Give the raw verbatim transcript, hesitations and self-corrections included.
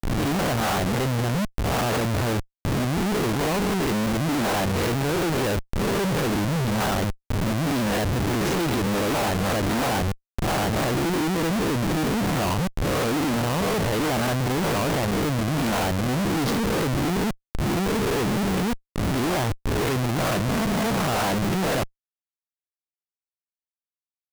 những hòa đêm nắng hòa đồng thời những điều có quyết định những gì là để nhớ bây giờ trong thời điểm hiện tại những gì là việc xây dựng nội bạn và những bạn bạn phải chú ý đến từng chi tiết nhỏ bởi vì nó có thể làm anh muốn rõ ràng cho những gì bạn muốn đi suốt trong ý nghĩa của những nghĩa là về những bạn nó hòa những là